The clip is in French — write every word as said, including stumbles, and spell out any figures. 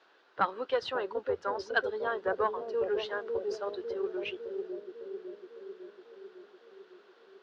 Par vocation et compétence, Adrien est d'abord un théologien et professeur de théologie.